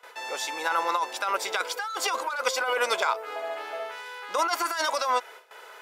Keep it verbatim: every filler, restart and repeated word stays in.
よし、皆の者、北の地じゃ北の地をくまなく調べるのじゃ。どんな些細なことも